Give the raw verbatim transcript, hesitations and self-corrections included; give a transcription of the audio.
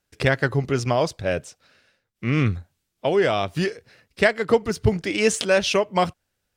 Kerkerkumpels Mauspads. Mm. Oh ja, wir kerkerkumpels punkt de slash shop macht